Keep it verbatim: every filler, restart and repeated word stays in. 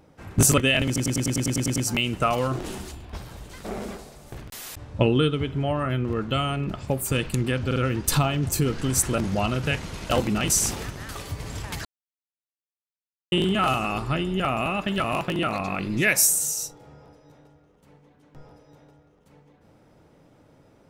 This is like the enemy's main tower. A little bit more and we're done. Hopefully I can get there in time to at least land one attack. That'll be nice. Hiya, hiya, hiya, hiya. Yes!